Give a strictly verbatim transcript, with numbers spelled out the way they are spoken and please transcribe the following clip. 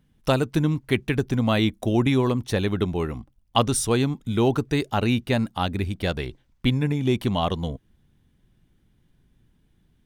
സ്ഥലത്തിനും കെട്ടിടത്തിനുമായി കോടിയോളം ചെലവിടുമ്പോഴും അത് സ്വയം ലോകത്തെ അറിയിക്കാൻ ആഗ്രഹിക്കാതെ പിന്നണിയിലേക്ക് മാറുന്നു